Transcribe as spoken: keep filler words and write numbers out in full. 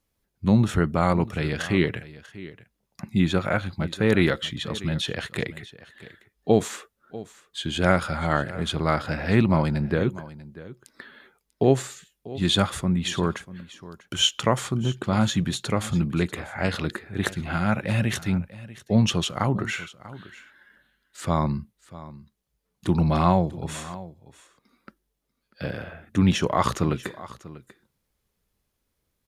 non-verbaal op reageerde. Je zag eigenlijk maar twee reacties als mensen echt keken. Of ze zagen haar en ze lagen helemaal in een deuk. Of je zag van die soort bestraffende, quasi-bestraffende blikken eigenlijk richting haar en richting ons als ouders. Van, doe normaal of uh, doe niet zo achterlijk.